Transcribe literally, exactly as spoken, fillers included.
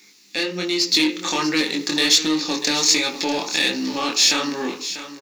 Albany Street, Conrad International Hotel Singapore and Martlesham Road.